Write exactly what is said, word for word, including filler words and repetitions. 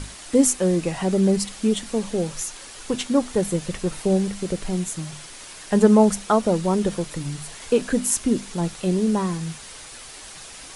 This ogre had a most beautiful horse, which looked as if it were formed with a pencil, and amongst other wonderful things, it could speak like any man.